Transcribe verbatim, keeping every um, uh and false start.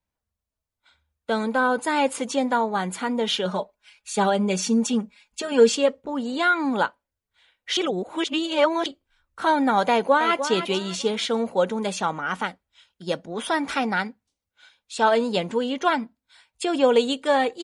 等到再次见到晚餐的时候，肖恩的心境就有些不一样了。是鲁忽是靠脑袋瓜解决一些生活中的小麻烦，也不算太难。肖恩眼珠一转，就有了一个意